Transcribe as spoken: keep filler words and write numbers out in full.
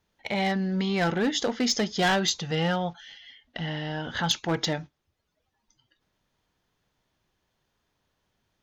en meer rust? Of is dat juist wel uh, gaan sporten?